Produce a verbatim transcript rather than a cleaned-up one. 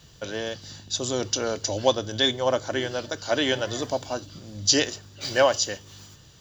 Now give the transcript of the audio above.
그래 소소 정보다 된데 요라 가려 요나다 가려 요나도 파파 제 매와체